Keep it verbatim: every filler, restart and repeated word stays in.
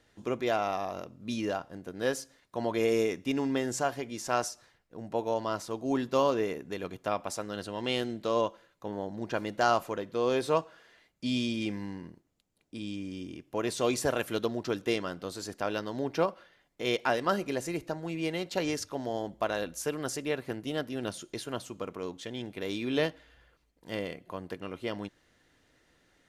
su propia vida, ¿entendés? Como que tiene un mensaje quizás un poco más oculto de, de lo que estaba pasando en ese momento, como mucha metáfora y todo eso, y, y por eso hoy se reflotó mucho el tema, entonces se está hablando mucho. Eh, además de que la serie está muy bien hecha y es como, para ser una serie argentina, tiene una, es una superproducción increíble, eh, con tecnología muy...